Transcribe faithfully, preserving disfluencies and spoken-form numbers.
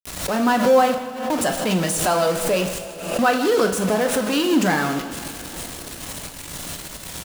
Why, my boy, that's a famous fellow, faith. Why, you look the better for being drowned.